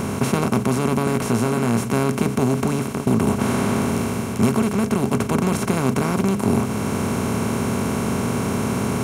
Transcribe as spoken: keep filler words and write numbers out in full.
Fela a pozoroval, jak se zelené stélky pohupují v půdu. Několik metrů od podmořského trávníku